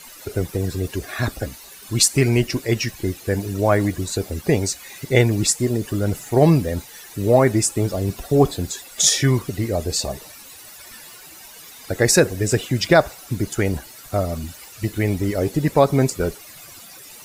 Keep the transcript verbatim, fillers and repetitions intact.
certain things need to happen. We still need to educate them why we do certain things, and we still need to learn from them why these things are important to the other side. Like I said, there's a huge gap between um, between the I T departments, the